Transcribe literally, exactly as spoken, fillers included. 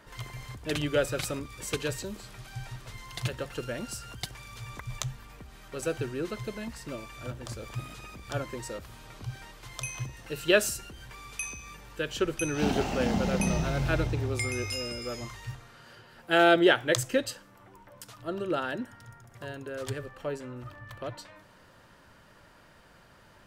Maybe you guys have some suggestions? At Doctor Banks? Was that the real Doctor Banks? No, I don't think so. I don't think so. If yes, that should have been a really good player, but I don't know. I, I don't think it was the, uh, that one. Um, yeah, next kit on the line. And uh, we have a poison pot.